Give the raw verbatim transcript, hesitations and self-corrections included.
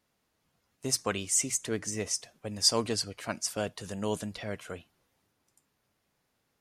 This body ceased to exist when the soldiers were transferred to the Northern Territory.